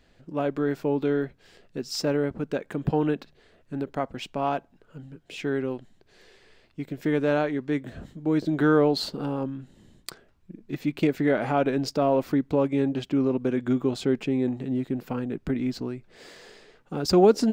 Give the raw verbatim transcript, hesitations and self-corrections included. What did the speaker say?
library folder, et cetera. Put that component in the proper spot. I'm sure it'll, you can figure that out, your big boys and girls. Um, if you can't figure out how to install a free plugin, just do a little bit of Google searching and, and you can find it pretty easily. Uh, so once